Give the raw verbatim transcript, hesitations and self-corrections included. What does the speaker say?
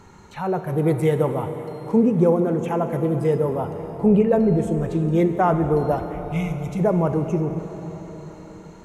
chala kadebe zedoga kungi geonalu chala kadebe zedoga kungi lammi disu machi yen tabi boda eh mitida madu chiru